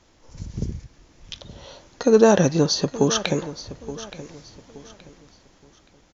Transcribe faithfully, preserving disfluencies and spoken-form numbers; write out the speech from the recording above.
когда родился пушкин